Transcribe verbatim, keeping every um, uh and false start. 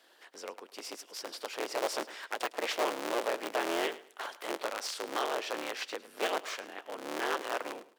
z roku tisíc osemsto šesťdesiatosem. A tak prišlo nové vydanie, a tento raz sú malé ženy ešte vylepšené o nádhernú